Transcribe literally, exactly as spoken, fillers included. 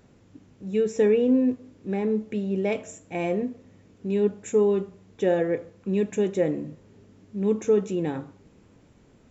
Eucerin Mepilex and Neutrogena